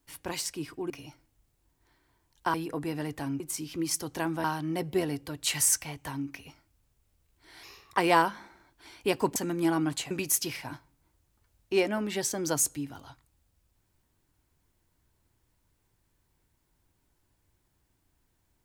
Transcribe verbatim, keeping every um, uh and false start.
v pražských ulicích a jí objevili tanky. Místo tramvaje nebyly to české tanky. A já, jako jsem měla mlčet, být ticha, jenomže jsem zaspívala.